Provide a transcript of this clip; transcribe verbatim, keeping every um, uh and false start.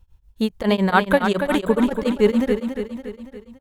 இத்தனை நாட்கள் எப்படி குடும்பத்தை பிரிந்து